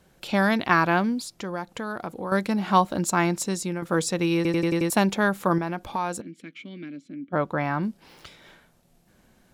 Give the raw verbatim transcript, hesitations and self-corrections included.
Karen Adams, Director of Oregon Health and Sciences University's Center for Menopause and Sexual Medicine program.